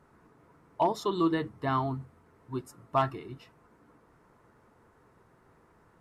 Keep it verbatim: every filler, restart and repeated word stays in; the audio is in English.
Also loaded down with baggage.